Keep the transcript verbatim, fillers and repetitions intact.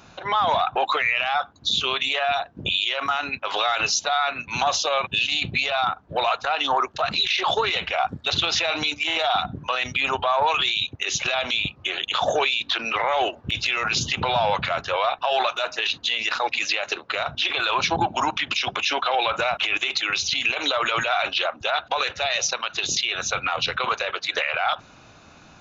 ماوە وەکو عێراق، سووریا، یەمەن، ئەفغانستان، مەسر، لیبیا، وڵاتانی ئەوروپا ئیشی خۆیەکە لە سۆسیال میدیا بڵێن بیر و باوەڕی ئیسلامی خۆی تونڕە و تیرۆریستی بڵاوە کاتەوە هەوڵەدا تەشجیعی خەڵکی زیاتر بکە. جگەل لەوەش وەکو گروپی بچووک بچووک هەوڵەدا کردەی تیرۆریستی لەم لاو لەولا ئەنجامدا. بەڵێ تا ئێستا مەترسیە لەسەر ناوچەکە بە تایبەتی لە عێراق.